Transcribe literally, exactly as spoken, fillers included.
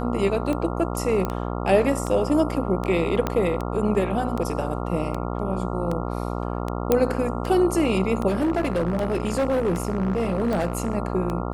근데 얘가 또 똑같이 알겠어, 생각해 볼게 이렇게 응대를 하는 거지 나한테. 그래가지고 원래 그 편지 일이 거의 한 달이 넘어가서 잊어버리고 있었는데 오늘 아침에 그